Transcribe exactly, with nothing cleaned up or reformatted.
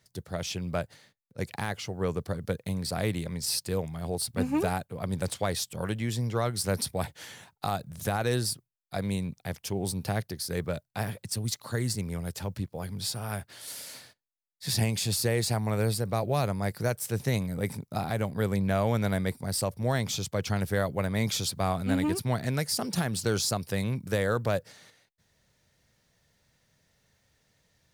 depression, but like actual real depression, but anxiety. I mean, still my whole, but mm-hmm. that, I mean, that's why I started using drugs. That's why, uh, that is, I mean, I have tools and tactics today, but I, it's always crazy to me when I tell people, like, I'm just, uh, just anxious days, have one of those about what? I'm like, that's the thing. Like, I don't really know. And then I make myself more anxious by trying to figure out what I'm anxious about. And then mm-hmm. it gets more, and like, sometimes there's something there, but